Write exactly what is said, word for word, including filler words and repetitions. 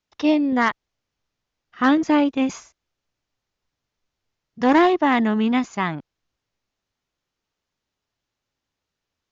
危険な犯罪です。ドライバーの皆さん、